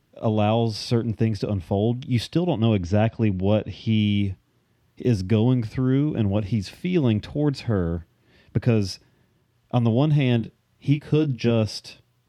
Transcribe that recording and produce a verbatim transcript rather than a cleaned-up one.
allows certain things to unfold, you still don't know exactly what he is going through and what he's feeling towards her, because on the one hand, he could just